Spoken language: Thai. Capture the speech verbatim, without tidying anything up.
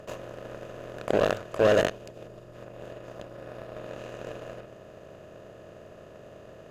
กลัวกลัวแหละ